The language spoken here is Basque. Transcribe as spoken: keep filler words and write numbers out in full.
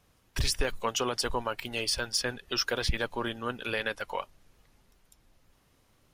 Tristeak kontsolatzeko makina izan zen euskaraz irakurri nuen lehenetakoa.